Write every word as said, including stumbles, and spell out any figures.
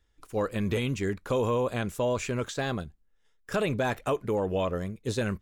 for endangered coho and fall Chinook salmon. Cutting back outdoor watering is an